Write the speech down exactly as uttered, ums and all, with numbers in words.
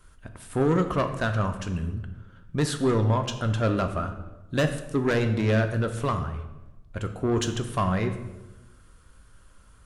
At four o'clock that afternoon, Miss Wilmot and her lover left the Reindeer in a fly. At a quarter to five,